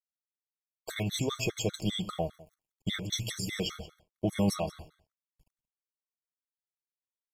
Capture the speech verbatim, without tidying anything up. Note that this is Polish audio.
Kręciła się przed kliniką, jak dzikie zwierzę, uwiązane.